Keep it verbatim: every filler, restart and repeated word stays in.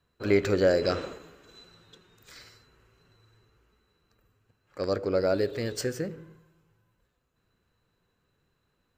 Complete हो जाएगा। Cover को लगा लेते हैं अच्छे से।